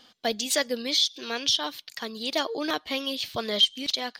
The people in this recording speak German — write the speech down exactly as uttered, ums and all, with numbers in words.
Bei dieser gemischten Mannschaft kann jeder unabhängig von der Spielstärke